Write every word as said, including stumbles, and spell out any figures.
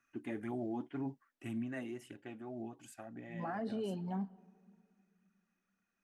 tu quer ver o outro, termina esse, já quer ver o outro, sabe? É, é assim. Imagina.